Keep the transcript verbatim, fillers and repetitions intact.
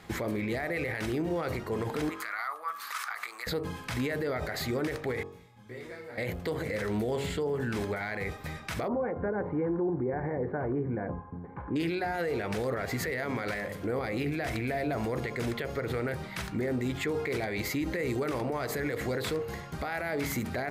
familiares, les animo a que conozcan Nicaragua, a que en esos días de vacaciones pues vengan a estos hermosos lugares. Vamos a estar haciendo un viaje a esa isla, Isla del Amor, así se llama la nueva isla, Isla del Amor, ya que muchas personas me han dicho que la visite y bueno, vamos a hacer el esfuerzo para visitar